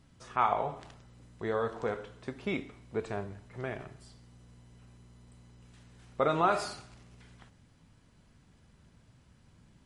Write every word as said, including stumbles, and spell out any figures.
how we are equipped to keep the Ten Commands. But unless